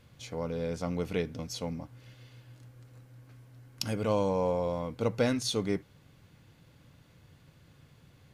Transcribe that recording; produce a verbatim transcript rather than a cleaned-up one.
ci vuole sangue freddo, insomma. Eh, però, però penso che